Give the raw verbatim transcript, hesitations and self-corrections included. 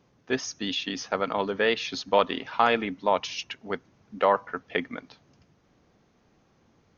This species have an olivaceous body highly blotched with darker pigment.